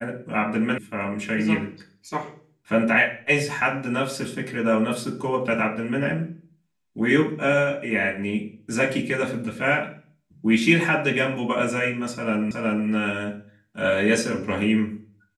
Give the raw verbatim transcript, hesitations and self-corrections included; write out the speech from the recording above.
عبد المنعم فمش هيجيلك. بالظبط صح. فانت عايز حد نفس الفكر ده ونفس القوة بتاعت عبد المنعم، ويبقى يعني ذكي كده في الدفاع، ويشيل حد جنبه بقى زي مثلا مثلا آه، آه، ياسر إبراهيم.